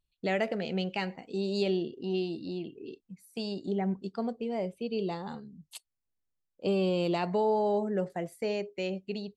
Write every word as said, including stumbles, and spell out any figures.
La verdad que me, me encanta. Y, y el, y, y- y- sí, y la, y cómo te iba a decir, y la, eh, la voz, los falsetes, gritos.